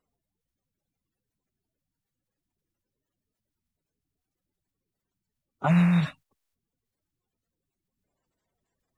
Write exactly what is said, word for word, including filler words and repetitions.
ああ。